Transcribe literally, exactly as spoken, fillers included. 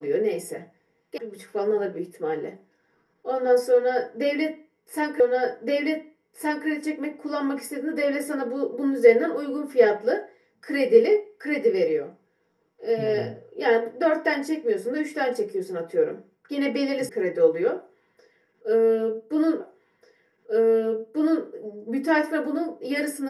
oluyor neyse. Bir buçuk falan alır büyük ihtimalle. Ondan sonra devlet sen sonra devlet sen kredi çekmek kullanmak istediğinde devlet sana bu bunun üzerinden uygun fiyatlı kredili kredi veriyor. Ee, hmm. Yani dörtten çekmiyorsun da üçten çekiyorsun atıyorum. Yine belirli kredi oluyor. Ee, bunun e, bunun müteahhitler bunun yarısını